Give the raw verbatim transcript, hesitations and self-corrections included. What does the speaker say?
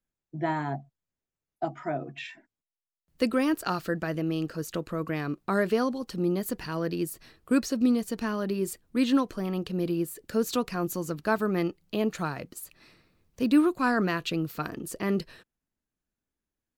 that approach. The grants offered by the Maine Coastal Program are available to municipalities, groups of municipalities, regional planning committees, coastal councils of government, and tribes. They do require matching funds, and